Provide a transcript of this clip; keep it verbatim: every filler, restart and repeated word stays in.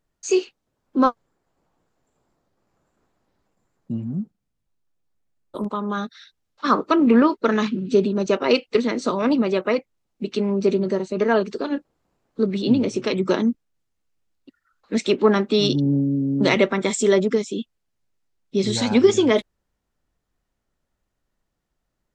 sih mau Hmm. umpama ah, aku kan dulu pernah jadi Majapahit terus nanti soalnya nih Majapahit bikin jadi negara federal gitu kan lebih ini nggak sih Hmm. Kak jugaan meskipun nanti nggak Hmm. ada Pancasila juga sih ya susah Ya, juga sih ya. nggak